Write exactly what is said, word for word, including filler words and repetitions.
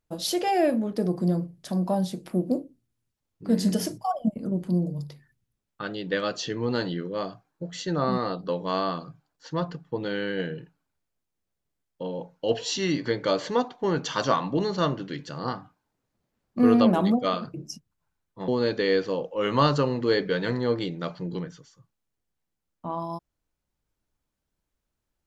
시계 볼 때도 그냥 잠깐씩 보고, 그냥 진짜 음, 습관으로 보는 것 같아요. 아니, 내가 질문한 이유가 네. 혹시나 너가 스마트폰을 어, 없이, 그러니까 스마트폰을 자주 안 보는 사람들도 있잖아. 그러다 음, 안 먹을 수도 보니까 있지. 어, 폰에 대해서 얼마 정도의 면역력이 있나 궁금했었어. 아,